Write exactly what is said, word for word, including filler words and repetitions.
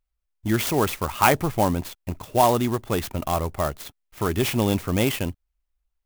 your source for high performance and quality replacement auto parts. For additional information,